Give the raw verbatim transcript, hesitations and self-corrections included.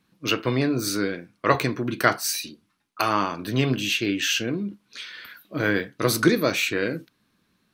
że pomiędzy rokiem publikacji a dniem dzisiejszym rozgrywa się